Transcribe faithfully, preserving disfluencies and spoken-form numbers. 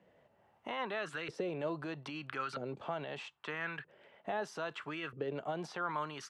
And as they say, no good deed goes unpunished, and as such, we have been unceremoniously